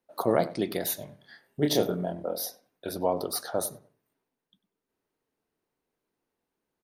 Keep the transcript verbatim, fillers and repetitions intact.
correctly guessing which of the members is Waldo's cousin.